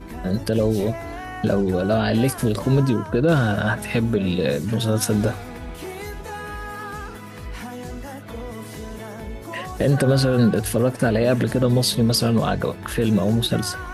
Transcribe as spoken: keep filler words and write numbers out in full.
انت لو لو لو عليك في الكوميدي وكده هتحب المسلسل ده. انت مثلا اتفرجت على ايه قبل كده مصري مثلا وعجبك، فيلم او مسلسل؟